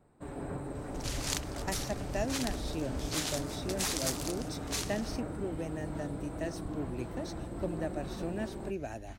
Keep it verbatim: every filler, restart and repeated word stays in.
Acceptar donacions, subvencions o ajuts tant si provenen d'entitats públiques com de persones privades.